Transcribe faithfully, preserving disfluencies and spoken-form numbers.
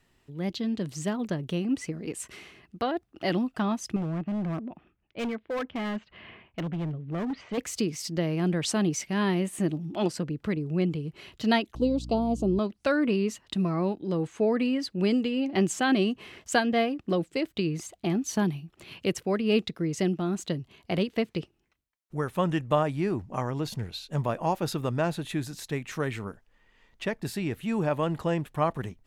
Legend of Zelda game series, but it'll cost more than normal. In your forecast, it'll be in the low sixties today under sunny skies. It'll also be pretty windy. Tonight, clear skies and low thirties. Tomorrow, low forties, windy and sunny. Sunday, low fifties and sunny. It's forty-eight degrees in Boston at eight fifty. We're funded by you, our listeners, and by Office of the Massachusetts State Treasurer. Check to see if you have unclaimed property.